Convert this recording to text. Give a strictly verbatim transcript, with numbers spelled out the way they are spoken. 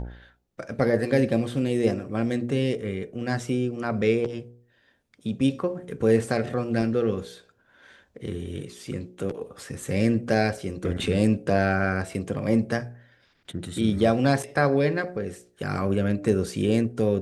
Pa- Para que tenga, digamos, una idea, normalmente eh, una así, una B y pico, eh, puede estar rondando los eh, ciento sesenta, ciento Ujú. ochenta, ciento noventa. Sí, sí, Y ya sí. una está buena, pues ya obviamente doscientos